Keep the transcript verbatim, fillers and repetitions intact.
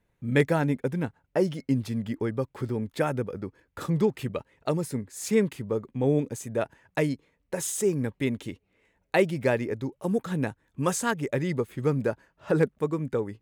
Mechanic ꯑꯗꯨꯅ ꯑꯩꯒꯤ ꯏꯟꯖꯤꯟꯒꯤ ꯑꯣꯏꯕ ꯈꯨꯗꯣꯡꯆꯥꯗꯕ ꯑꯗꯨ ꯈꯪꯗꯣꯛꯈꯤꯕ ꯑꯃꯁꯨꯡ ꯁꯦꯝꯈꯤꯕ ꯃꯑꯣꯡ ꯑꯁꯤꯗ ꯑꯩ ꯇꯁꯦꯡꯅ ꯄꯦꯟꯈꯤ꯫ ꯑꯩꯒꯤ ꯒꯥꯔꯤ ꯑꯗꯨ ꯑꯃꯨꯛ ꯍꯟꯅ ꯃꯁꯥꯒꯤ ꯑꯔꯤꯕ ꯐꯤꯕꯝꯗ ꯍꯜꯂꯛꯄꯒꯨꯝ ꯇꯧꯋꯤ꯫